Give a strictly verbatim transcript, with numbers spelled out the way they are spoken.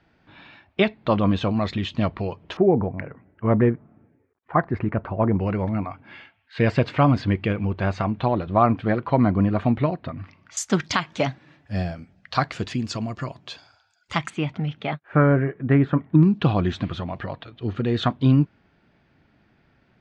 Ett av dem i somras lyssnade jag på två gånger. Och jag blev faktiskt lika tagen båda gångerna. Så jag har sett fram så mycket mot det här samtalet. Varmt välkommen Gunilla von Platen. Stort tack. Eh, tack för ett fint sommarprat. Tack så jättemycket. För dig som inte har lyssnat på sommarpratet och för dig som inte